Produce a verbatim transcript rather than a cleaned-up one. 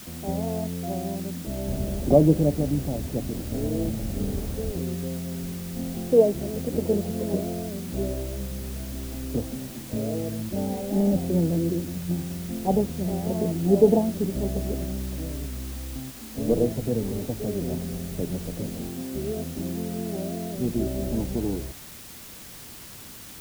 Voglio che la tua vita sia felice. Tu hai fatto tutto quello che vuoi. Non è più un bambino. Adesso è un problema, mi dovrà anche risolvere. Vorrei sapere cosa stai facendo, sei mio fratello. Io dico, sono solo io.